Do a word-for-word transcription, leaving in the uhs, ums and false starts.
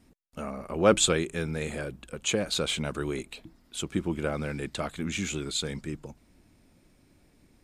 uh, a website, and they had a chat session every week. So people get on there and they'd talk, and it was usually the same people.